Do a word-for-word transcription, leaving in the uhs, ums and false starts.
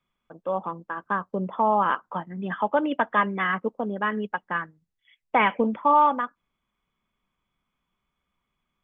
ส่วนตัวของตั๊กอะคุณพ่ออะก่อนหน้าเนี้เขาก็มีประกันนะทุกคนในบ้านมีประกันแต่คุณพ่อมัก